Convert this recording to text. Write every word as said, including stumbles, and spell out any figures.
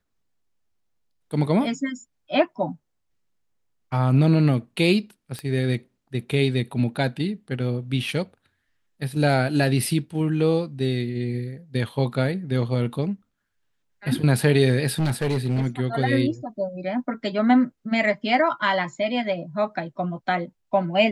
¿Cómo, cómo? Ese es Echo. Ah, no, no, no. Kate, así de, de, de Kate, de como Katy, pero Bishop, es la, la discípulo de, de Hawkeye, de Ojo de Halcón. Es una serie, es una serie, si no me Esa no equivoco, la he de ella. visto, te diré, porque yo me, me refiero a la serie de Hawkeye como tal, como él.